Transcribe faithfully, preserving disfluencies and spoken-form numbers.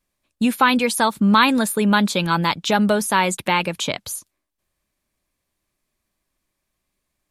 You find yourself mindlessly munching on that jumbo-sized bag of chips.